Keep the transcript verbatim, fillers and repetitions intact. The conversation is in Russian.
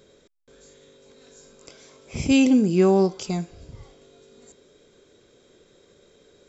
фильм елки